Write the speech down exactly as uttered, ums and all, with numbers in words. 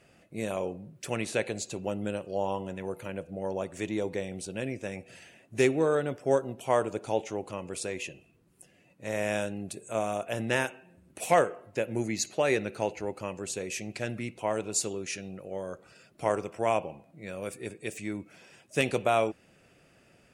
you know, twenty seconds to one minute long, and they were kind of more like video games than anything. They were an important part of the cultural conversation. And, uh, and that part that movies play in the cultural conversation can be part of the solution or part of the problem. You know, if, if, if you think about